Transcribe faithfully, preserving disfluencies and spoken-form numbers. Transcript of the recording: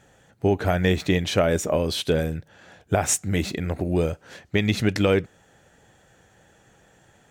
Wo kann ich den Scheiß ausstellen? Lasst mich in Ruhe. Bin ich mit Leuten...